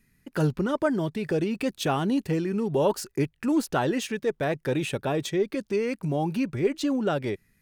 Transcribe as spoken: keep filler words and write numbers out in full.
કલ્પના પણ નહોતી કરી કે ચાની થેલીનું બોક્સ એટલું સ્ટાઇલિશ રીતે પેક કરી શકાય છે કે તે એક મોંઘી ભેટ જેવું લાગે.